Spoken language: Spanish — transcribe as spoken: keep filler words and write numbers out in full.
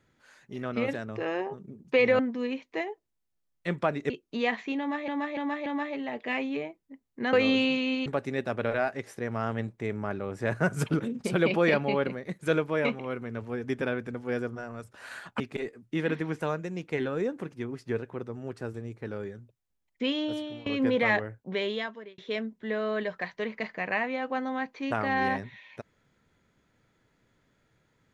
Y no, no, o sea, no. ¿cierto? Pero No. anduviste En, pani- y, y así nomás, nomás, nomás, nomás en la calle. No no, en soy... patineta, pero era extremadamente malo. O sea, solo, solo podía moverme. Solo podía moverme. No podía, literalmente no podía hacer nada más. Y que, y pero te gustaban de Nickelodeon, porque yo, uy, yo recuerdo muchas de Nickelodeon. Así como Sí, Rocket mira, Power. veía, por ejemplo, Los Castores Cascarrabia cuando más chica. También.